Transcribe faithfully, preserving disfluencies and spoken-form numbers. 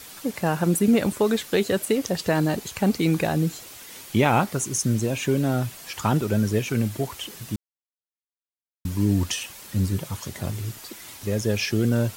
Afrika, haben Sie mir im Vorgespräch erzählt, Herr Sterner. Ich kannte ihn gar nicht. Ja, das ist ein sehr schöner Strand oder eine sehr schöne Bucht, die Root in Südafrika liegt. Sehr, sehr schöne